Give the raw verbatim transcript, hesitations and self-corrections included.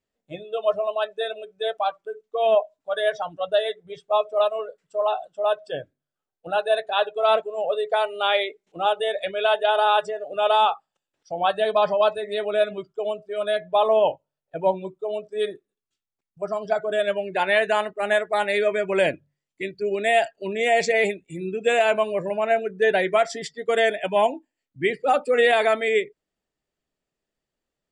হিন্দু মুসলমানদের মধ্যে পার্থক্য করে সাম্প্রদায়িক বিষভাব ছড়ানোর ছড়াচ্ছেন। ওনাদের কাজ করার কোনো অধিকার নাই। ওনাদের এমএলএ যারা আছেন ওনারা সমাজে বা সভাতে গিয়ে বলেন মুখ্যমন্ত্রী অনেক ভালো এবং মুখ্যমন্ত্রীর প্রশংসা করেন এবং জানের জান প্রাণের প্রাণ এইভাবে বলেন, কিন্তু উনি উনি এসে হিন্দুদের এবং মুসলমানের মধ্যে ডাইভার্স সৃষ্টি করেন এবং বিষভাব ছড়িয়ে আগামী